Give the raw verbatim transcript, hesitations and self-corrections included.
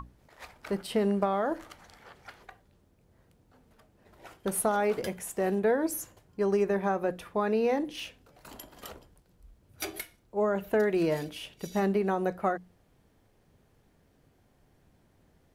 the chin bar, the side extenders. You'll either have a twenty inch or a thirty inch, depending on the cart.